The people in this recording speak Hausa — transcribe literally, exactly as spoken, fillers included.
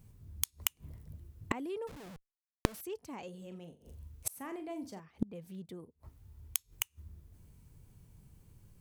Ali Nuhu, Osita Eheme, Sani Danja, Davido.